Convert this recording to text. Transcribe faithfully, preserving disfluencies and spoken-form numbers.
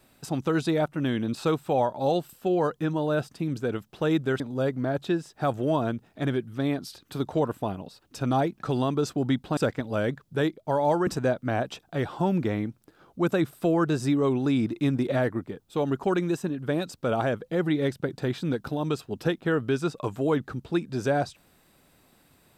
It's on Thursday afternoon, and so far, all four M L S teams that have played their leg matches have won and have advanced to the quarterfinals. Tonight, Columbus will be playing second leg. They are already to that match, a home game, with a four to zero lead in the aggregate. So I'm recording this in advance, but I have every expectation that Columbus will take care of business, avoid complete disaster.